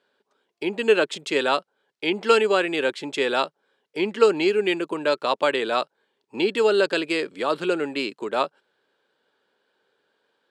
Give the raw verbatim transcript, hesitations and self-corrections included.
ఇంటిని రక్షించేలా, ఇంట్లోని వారిని రక్షించేలా, ఇంట్లో నీరు నిండకుండా కాపాడేలా, నీటి వల్ల కలిగే వ్యాధుల నుండి కూడా